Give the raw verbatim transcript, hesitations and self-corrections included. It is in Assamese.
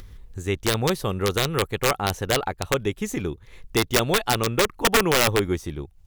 যেতিয়া মই চন্দ্ৰযান ৰকেটৰ আঁচ এডাল আকাশত দেখিছিলোঁ তেতিয়া মই আনন্দত ক'ব নোৱাৰা হৈ গৈছিলোঁ।